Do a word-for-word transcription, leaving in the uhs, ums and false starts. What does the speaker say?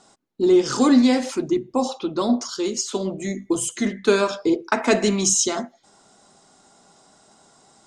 Les reliefs des portes d'entrée sont dus au sculpteur et académicien